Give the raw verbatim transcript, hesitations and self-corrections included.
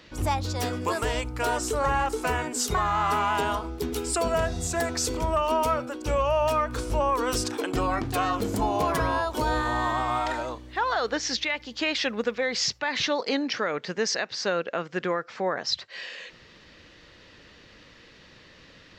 Session will make us laugh and smile. So let's explore the dork forest and dork out for a while. Hello, this is Jackie Cation with a very special intro to this episode of The Dork Forest.